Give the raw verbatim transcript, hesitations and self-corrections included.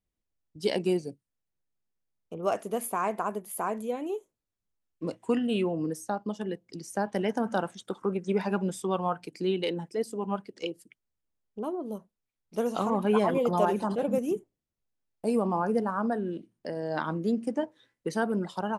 دي اجازة. الوقت ده الساعات، عدد الساعات دي يعني؟ م- كل يوم من الساعة اتناشر لل- للساعة تلاتة ما تعرفيش تخرجي تجيبي حاجة من السوبر ماركت. ليه؟ لان هتلاقي السوبر ماركت قافل. لا والله، درجة الحرارة اه، تبقى هي عالية للدر- مواعيد للدرجة عاملين كده. دي؟ ايوه، مواعيد العمل آه عاملين كده بسبب ان الحرارة